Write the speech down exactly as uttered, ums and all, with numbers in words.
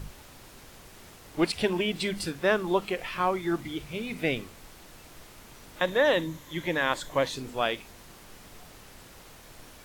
which can lead you to then look at how you're behaving. And then you can ask questions like,